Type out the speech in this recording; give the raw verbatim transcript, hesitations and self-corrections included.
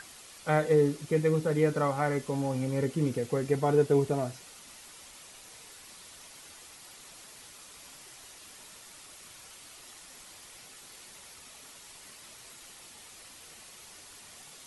Ah, eh, ¿qué te gustaría trabajar eh, como ingeniero química? ¿Cuál- ¿Qué parte te gusta más?